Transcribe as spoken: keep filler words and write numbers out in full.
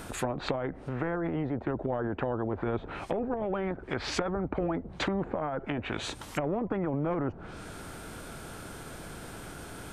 front sight. Very easy to acquire your target with this. Overall length is seven point two five inches. Now one thing you'll notice,